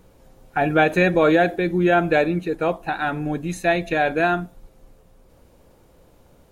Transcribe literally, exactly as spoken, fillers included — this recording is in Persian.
البته باید بگویم در این کتاب تعمدی سعی کردهام